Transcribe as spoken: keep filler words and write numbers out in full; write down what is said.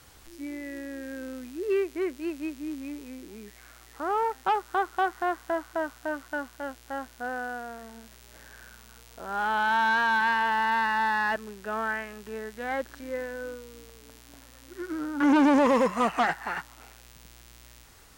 Do you? Ha ha ha ha ha ha ha ha ha ha. I'm going to get you.